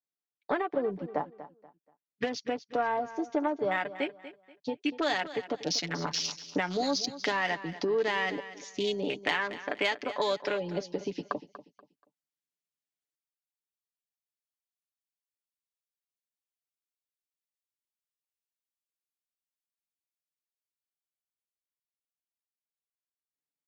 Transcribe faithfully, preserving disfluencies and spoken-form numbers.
Una preguntita. Respecto a estos temas de arte, ¿qué tipo de arte te apasiona más? ¿La música, la pintura, el cine, danza, teatro o otro en específico?